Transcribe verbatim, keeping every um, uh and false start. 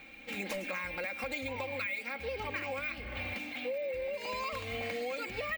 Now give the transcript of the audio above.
ยิงตรงกลางไปแล้วเขาจะยิงตรงไหนครับเข้าไปดูฮะสุดยอด